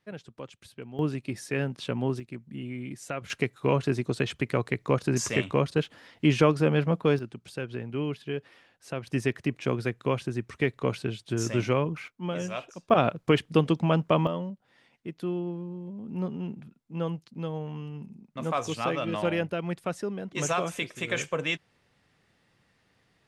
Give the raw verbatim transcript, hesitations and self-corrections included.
cenas, tu podes perceber música e sentes a música e, e sabes o que é que gostas e consegues explicar o que é que gostas e porque é que gostas, e jogos é a mesma coisa, tu percebes a indústria, sabes dizer que tipo de jogos é que gostas e porque é que gostas de, dos jogos, mas opá, depois dão-te o comando para a mão e tu não, não, não, não, não te consegues nada, não... orientar muito facilmente. Exato, mas gostas, ficas perdido.